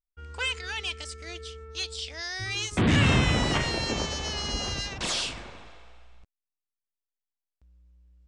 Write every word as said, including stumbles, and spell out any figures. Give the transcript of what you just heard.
Quack on, Uncle Scrooge. It sure is.